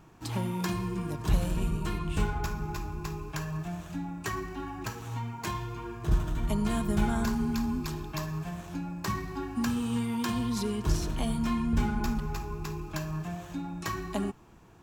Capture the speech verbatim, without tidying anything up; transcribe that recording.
Turn the page. Another month nears its end.